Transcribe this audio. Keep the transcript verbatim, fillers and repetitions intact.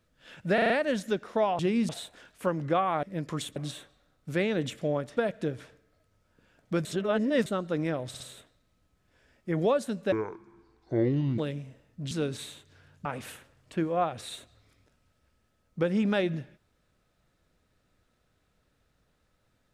That is the cross, Jesus from God and perspective, vantage point, perspective. But it's something else. It wasn't that only Jesus' life to us, but he made